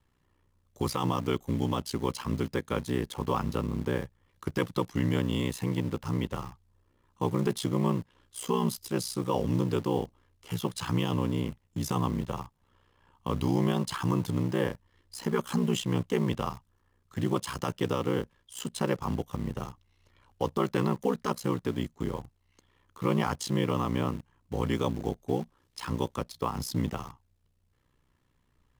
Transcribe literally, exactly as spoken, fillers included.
고삼 아들 공부 마치고 잠들 때까지 저도 안 잤는데 그때부터 불면이 생긴 듯 합니다. 어, 그런데 지금은 수험 스트레스가 없는데도 계속 잠이 안 오니 이상합니다. 어, 누우면 잠은 드는데 새벽 한두 시면 깹니다. 그리고 자다 깨다를 수차례 반복합니다. 어떨 때는 꼴딱 세울 때도 있고요. 그러니 아침에 일어나면 머리가 무겁고 잔 것 같지도 않습니다.